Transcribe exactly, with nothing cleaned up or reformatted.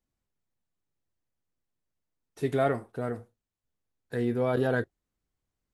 Sí, claro, claro. He ido a Yaracuy.